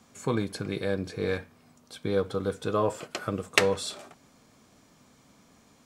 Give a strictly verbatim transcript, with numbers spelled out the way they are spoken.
fully to the end here to be able to lift it off, and of course